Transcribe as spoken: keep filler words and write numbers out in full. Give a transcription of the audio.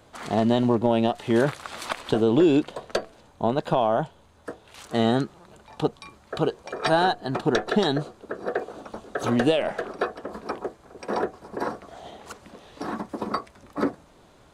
And then we're going up here to the loop on the car and put put it like that and put a pin through there.